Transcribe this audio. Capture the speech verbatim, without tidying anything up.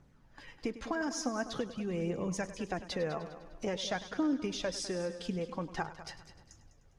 Des points sont attribués aux activateurs et à chacun des chasseurs qui les contactent.